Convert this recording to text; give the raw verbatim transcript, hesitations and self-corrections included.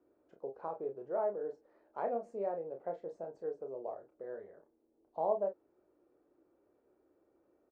electrical copy of the drivers, I don't see adding the pressure sensors as a large barrier. All that